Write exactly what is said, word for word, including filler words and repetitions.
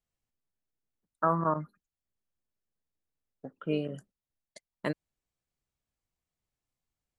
أها، أوكي. أنا